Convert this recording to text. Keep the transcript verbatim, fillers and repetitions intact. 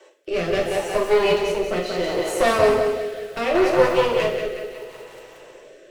Yeah, that's, that's a really interesting question. So I was working at